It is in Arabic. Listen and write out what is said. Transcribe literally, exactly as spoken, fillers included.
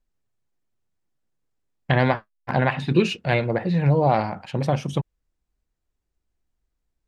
انا ما انا ما حسيتوش، يعني ما بحسش ان هو عشان مثلا شفت